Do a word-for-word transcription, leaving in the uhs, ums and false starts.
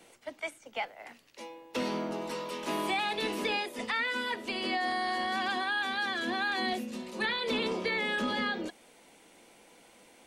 Let's put this together. Sentences obvious.